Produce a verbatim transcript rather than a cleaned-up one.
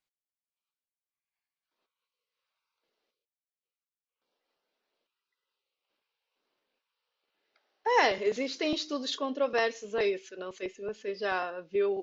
É, existem estudos controversos a isso. Não sei se você já viu